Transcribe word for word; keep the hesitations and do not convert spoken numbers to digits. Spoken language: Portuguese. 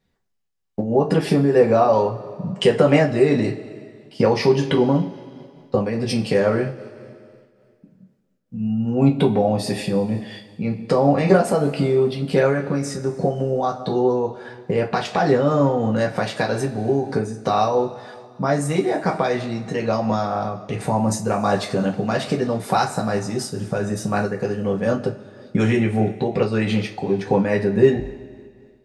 Um outro filme legal, que é, também é dele, que é o Show de Truman, também do Jim Carrey. Muito bom esse filme. Então, é engraçado que o Jim Carrey é conhecido como um ator é, paspalhão, né? Faz caras e bocas e tal. Mas ele é capaz de entregar uma performance dramática, né? Por mais que ele não faça mais isso, ele fazia isso mais na década de noventa, e hoje ele voltou para as origens de co- de comédia dele.